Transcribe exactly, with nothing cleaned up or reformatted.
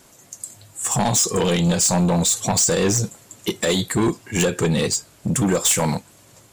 France aurait une ascendance française et Aiko japonaise, d'où leur surnom.